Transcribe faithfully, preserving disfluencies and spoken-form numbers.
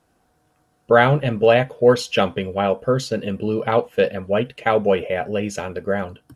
Brown and black horse jumping while person in blue outfit and white cowboy hat lays on the ground.